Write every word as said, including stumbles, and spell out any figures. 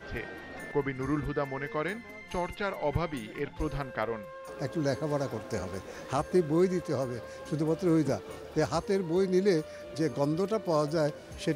কবি নুরুল হুদা মনে করেন চর্চার অভাবই এর প্রধান কারণ। একটু লেখাপড়া করতে হবে, হাতে বই দিতে হবে। শুধুমাত্র হুদা হাতের বই নিলে যে গন্ধটা পাওয়া যায়